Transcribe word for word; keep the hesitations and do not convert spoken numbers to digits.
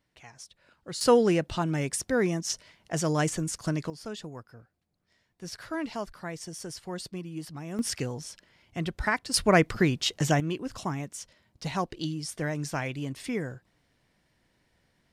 or solely upon my experience as a licensed clinical social worker. This current health crisis has forced me to use my own skills and to practice what I preach as I meet with clients to help ease their anxiety and fear.